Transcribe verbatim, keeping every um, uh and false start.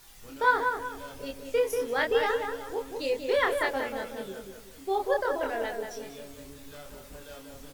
ବାଃ, ଏତେ ସୁଆଦିଆ ମୁଁ କେବେ ଆଶା କରିନଥିଲି। ବହୁତ ଭଲ ଲାଗୁଛି।